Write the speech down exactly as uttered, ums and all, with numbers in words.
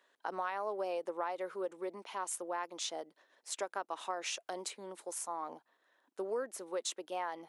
A mile away, the rider who had ridden past the wagon shed struck up a harsh, untuneful song, the words of which began,